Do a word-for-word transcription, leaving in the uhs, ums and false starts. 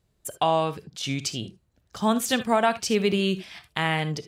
of duty. Constant productivity and